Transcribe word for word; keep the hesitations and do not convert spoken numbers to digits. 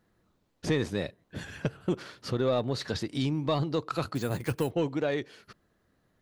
せんえんですね。それはもしかしてインバウンド価格じゃないかと思うぐらい